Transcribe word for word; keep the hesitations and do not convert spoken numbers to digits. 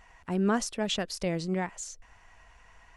I must rush upstairs and dress.